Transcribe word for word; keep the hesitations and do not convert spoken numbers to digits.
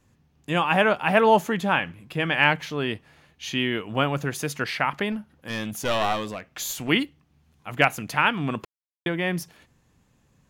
you know, I had a, I had a little free time. Kim actually, she went with her sister shopping. And so I was like, sweet, I've got some time. I'm going to play video games.